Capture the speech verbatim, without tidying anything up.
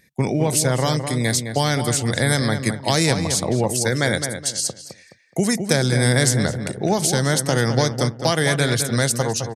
kun U F C-rankingeissa painotus on enemmänkin aiemmassa U F C-menestyksessä. Kuvitteellinen esimerkki. U F C-mestari on voittanut pari edellistä mestaruus